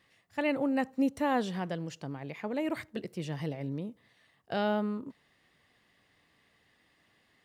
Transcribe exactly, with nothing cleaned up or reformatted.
خلينا نقول نتاج هذا المجتمع اللي حوالي، رحت بالاتجاه العلمي.